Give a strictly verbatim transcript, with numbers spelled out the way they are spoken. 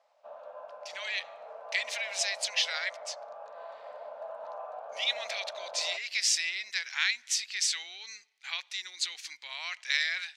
Die neue Genfer Übersetzung schreibt: Niemand hat Gott je gesehen, der einzige Sohn hat ihn uns offenbart, er,